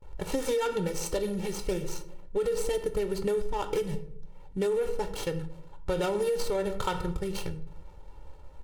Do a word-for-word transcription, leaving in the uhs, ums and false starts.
A physiognomist studying his face would have said that there was no thought in it, no reflection, but only a sort of contemplation.